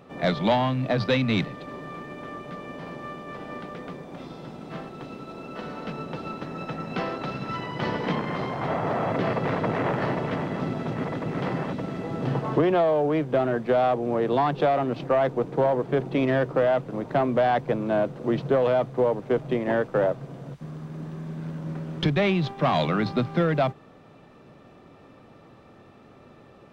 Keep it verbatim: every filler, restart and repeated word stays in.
as long as they need it. We know we've done our job when we launch out on a strike with twelve or fifteen aircraft and we come back and uh, we still have twelve or fifteen aircraft. Today's Prowler is the third up